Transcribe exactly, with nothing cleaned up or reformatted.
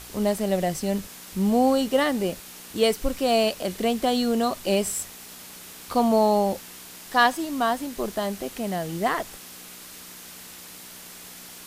una celebración muy grande, y es porque el treinta y uno es como casi más importante que Navidad.